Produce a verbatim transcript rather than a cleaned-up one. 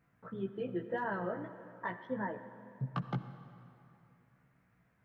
Propriété de Taaon à Phiræ.